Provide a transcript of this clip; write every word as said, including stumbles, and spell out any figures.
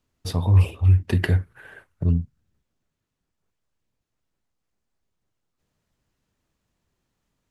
ist auch eine dicke. Ähm,